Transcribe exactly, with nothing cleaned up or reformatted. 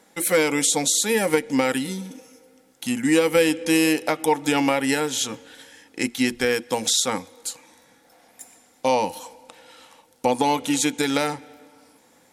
fait recenser avec Marie, qui lui avait été accordée en mariage et qui était enceinte. Or, pendant qu'ils étaient là,